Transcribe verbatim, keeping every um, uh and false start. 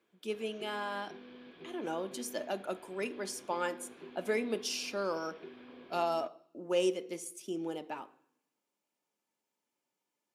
giving a, I don't know, just a, a great response, a very mature uh, way that this team went about